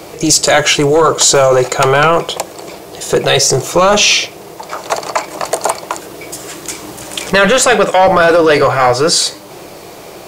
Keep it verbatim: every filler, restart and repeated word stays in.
these to actually work. So they come out, they fit nice and flush. Now, just like with all my other Lego houses,